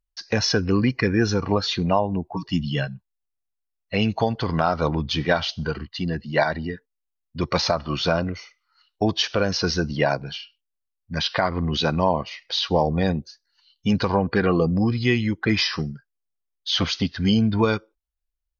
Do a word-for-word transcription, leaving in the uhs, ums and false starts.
essa delicadeza relacional no cotidiano. É incontornável o desgaste da rotina diária, do passar dos anos ou de esperanças adiadas. Mas cabe-nos a nós, pessoalmente, interromper a lamúria e o queixume, substituindo-a